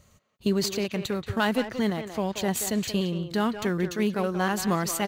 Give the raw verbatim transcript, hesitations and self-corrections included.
He was taken to a private clinic for chest and team. Doctor Rodrigo Lasmar said